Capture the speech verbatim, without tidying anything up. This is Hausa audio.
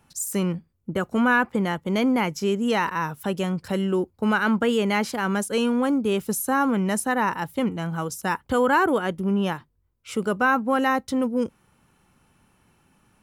Sin da kuma fina-finan Najeriya a fagen kallo, kuma an bayyana shi a matsayin wanda ya fi samun nasara a fim ɗin Hausa. Tauraro a duniya, Shugaba Bola Tinubu